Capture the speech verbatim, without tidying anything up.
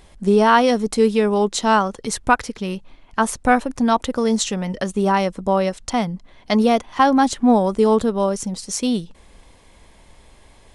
The eye of a two-year-old child is practically as perfect an optical instrument as the eye of a boy of ten, and yet how much more the older boy seems to see.